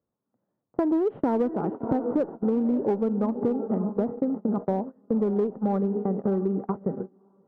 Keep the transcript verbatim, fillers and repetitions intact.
Thundery showers are expected mainly over northern and western Singapore in the late morning and early afternoon.